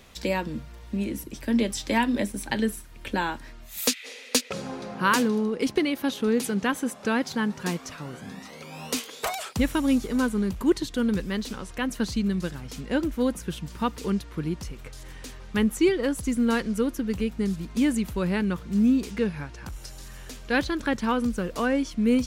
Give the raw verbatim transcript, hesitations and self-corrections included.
sterben. Wie ist, ich könnte jetzt sterben, es ist alles klar. Hallo, ich bin Eva Schulz und das ist Deutschland dreitausend. Hier verbringe ich immer so eine gute Stunde mit Menschen aus ganz verschiedenen Bereichen, irgendwo zwischen Pop und Politik. Mein Ziel ist, diesen Leuten so zu begegnen, wie ihr sie vorher noch nie gehört habt. Deutschland dreitausend soll euch, mich